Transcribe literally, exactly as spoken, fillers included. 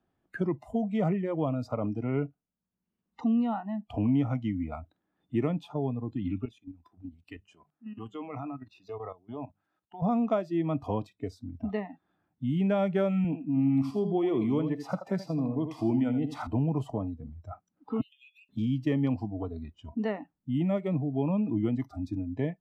표를 포기하려고 하는 사람들을 독려하는? 독려하기 위한 이런 차원으로도 읽을 수 있는 부분이 있겠죠. 음. 요 점을 하나를 지적을 하고요. 또 한 가지만 더 짚겠습니다. 네. 이낙연 음, 후보의 의원직 사퇴 선언으로 두 명이 자동으로 소환이 됩니다. 그... 이재명 후보가 되겠죠. 네. 이낙연 후보는 의원직 던지는데